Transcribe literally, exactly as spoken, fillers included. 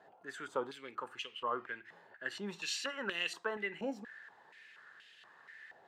This was so. This is when coffee shops were open, and she was just sitting there spending his